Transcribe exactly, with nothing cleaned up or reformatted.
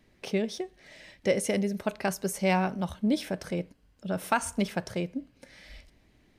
Kirche. Der ist ja in diesem Podcast bisher noch nicht vertreten oder fast nicht vertreten.